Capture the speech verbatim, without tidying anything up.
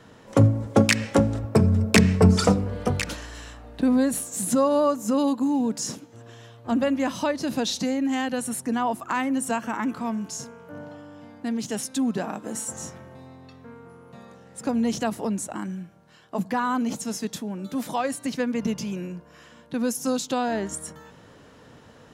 Du bist so, so gut. Und wenn wir heute verstehen, Herr, dass es genau auf eine Sache ankommt, nämlich, dass du da bist. Es kommt nicht auf uns an, auf gar nichts, was wir tun. Du freust dich, wenn wir dir dienen. Du bist so stolz,